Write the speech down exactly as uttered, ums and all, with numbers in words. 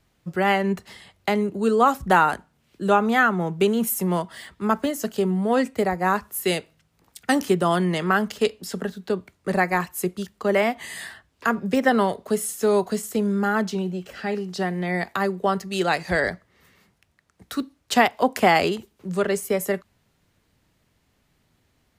brand, and we love that, lo amiamo benissimo, ma penso che molte ragazze, anche donne, ma anche soprattutto ragazze piccole, vedano questo, queste immagini di Kylie Jenner, I want to be like her. Tu, cioè, ok, vorresti essere